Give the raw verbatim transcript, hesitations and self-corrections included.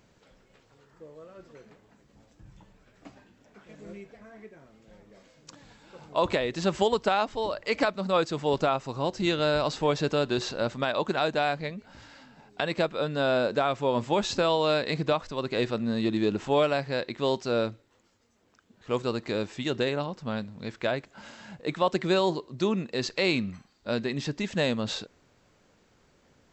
Ik heb hem niet aangedaan, Jan. Oké, okay, het is een volle tafel. Ik heb nog nooit zo'n volle tafel gehad hier uh, als voorzitter. Dus uh, voor mij ook een uitdaging. En ik heb een, uh, daarvoor een voorstel uh, in gedachten wat ik even aan uh, jullie willen voorleggen. Ik wil het... Uh, ik geloof dat ik uh, vier delen had, maar even kijken. Ik, wat ik wil doen is één, uh, de initiatiefnemers